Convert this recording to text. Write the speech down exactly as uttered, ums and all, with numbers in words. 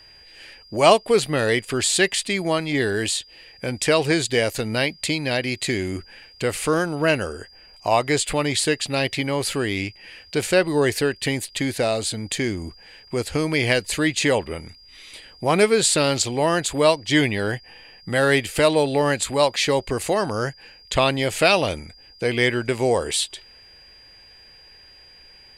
Welk was married for sixty-one years until his death in nineteen ninety-two to Fern Renner, August twenty-sixth, nineteen oh three to February thirteenth, two thousand two, with whom he had three children. One of his sons, Lawrence Welk Junior, married fellow Lawrence Welk show performer Tanya Fallon. They later divorced.